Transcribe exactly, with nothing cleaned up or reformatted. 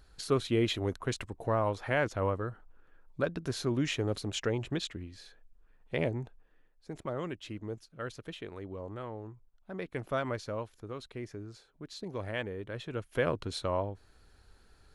Association with Christopher Quarles has, however, led to the solution of some strange mysteries, and, since my own achievements are sufficiently well known, I may confine myself to those cases which single-handed I should have failed to solve.